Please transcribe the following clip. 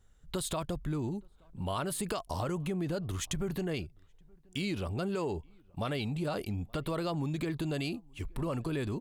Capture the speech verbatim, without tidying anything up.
కొత్త స్టార్టప్లు మానసిక ఆరోగ్యం మీద దృష్టి పెడుతున్నాయి! ఈ రంగంలో మన ఇండియా ఇంత త్వరగా ముందుకెళ్తుందని ఎప్పుడూ అనుకోలేదు.